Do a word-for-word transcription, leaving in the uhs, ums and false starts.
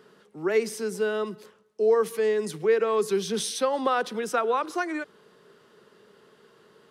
racism, orphans, widows. There's just so much. And we decide, well, I'm just not going to do it.